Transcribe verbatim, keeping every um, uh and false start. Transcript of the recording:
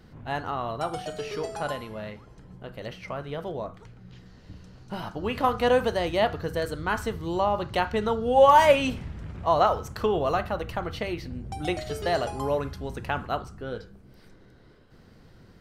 And, oh, that was just a shortcut anyway. Okay, let's try the other one. Ah, but we can't get over there yet because there's a massive lava gap in the way. Oh, that was cool. I like how the camera changed and Link's just there, like, rolling towards the camera. That was good.